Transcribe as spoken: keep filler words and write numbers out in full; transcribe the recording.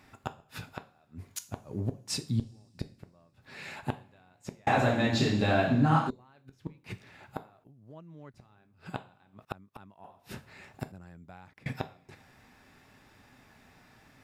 of um, uh, what you won't do for love. And uh, so yeah, as I mentioned, uh, not live this week. Uh, one more time, uh, I'm, I'm, I'm off, and then I am back. Uh,